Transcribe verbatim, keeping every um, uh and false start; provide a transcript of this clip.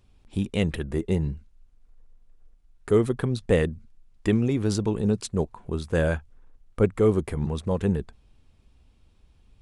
He entered the inn. Govardhun's bed, dimly visible in its nook, was there, but Govardhun was not in it.